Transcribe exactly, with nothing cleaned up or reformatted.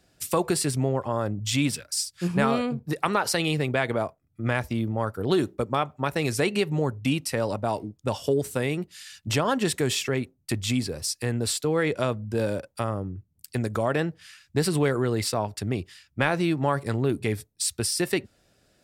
focus is more on Jesus. Mm-hmm. Now, th- I'm not saying anything bad about Matthew, Mark, or Luke, but my, my thing is they give more detail about the whole thing. John just goes straight to Jesus. And the story of the um, in the garden, this is where it really solved to me. Matthew, Mark, and Luke gave specific